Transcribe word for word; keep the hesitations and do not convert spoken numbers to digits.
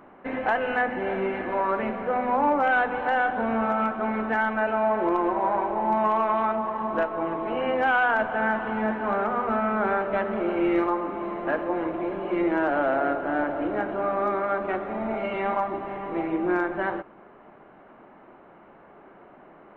التي أورثتموها بما كنتم تعملون لكم فيها فاكهة كثيرة لكم فيها فاكهة كثيرة منها